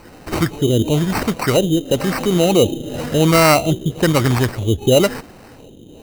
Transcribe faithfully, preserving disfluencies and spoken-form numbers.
structurelle. Quand je dis structurelle, je veux dire qu'il y a plus tout le monde, on a un système d'organisation sociale